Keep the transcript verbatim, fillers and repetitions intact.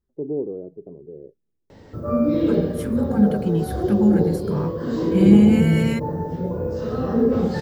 ソフトボールをやってたので。小学校の時にソフトボールですか？へえ。